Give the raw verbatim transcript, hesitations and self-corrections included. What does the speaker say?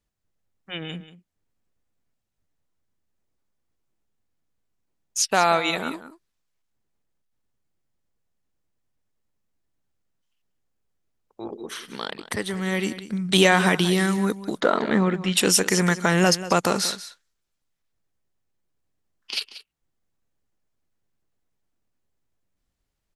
Mm, sabia. Uf, marica, yo me harí- viajaría, puta, mejor dicho, hasta que se me acaben las patas.